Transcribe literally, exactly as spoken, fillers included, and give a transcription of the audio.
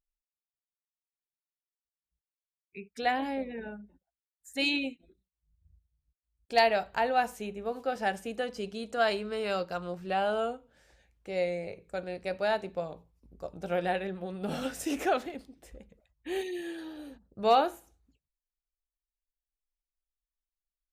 Y claro, sí, claro, algo así, tipo un collarcito chiquito ahí medio camuflado que con el que pueda tipo controlar el mundo, básicamente. ¿Vos?